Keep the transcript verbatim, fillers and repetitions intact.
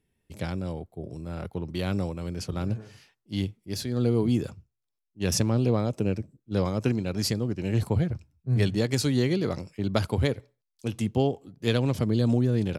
mexicana o con una colombiana o una venezolana, uh-huh. y, y eso yo no le veo vida. Y a ese man le van a tener, le van a terminar diciendo que tiene que escoger. Uh-huh. Y el día que eso llegue, le van, él va a escoger. El tipo era una familia muy adinerada.